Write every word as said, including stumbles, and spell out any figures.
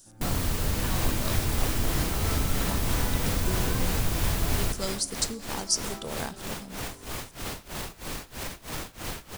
He closed the two halves of the door after him.